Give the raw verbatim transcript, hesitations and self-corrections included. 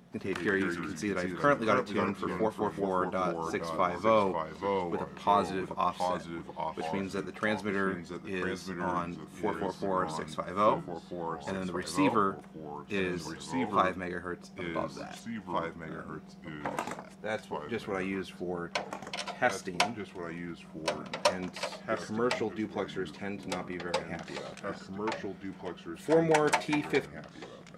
Here you can see that I've currently got it tuned for four forty-four point six five zero with a positive offset, which means that the transmitter is on four forty-four point six five zero, and then the receiver is five megahertz above that. That's just what I use for testing. Just what I use for and commercial duplexers tend to not be very happy about that. Commercial duplexers. Four more T fifty.